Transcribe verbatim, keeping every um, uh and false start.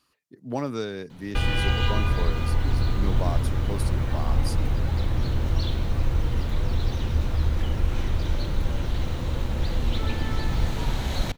One of the the issues that we're going for is is no bots or close to no bots.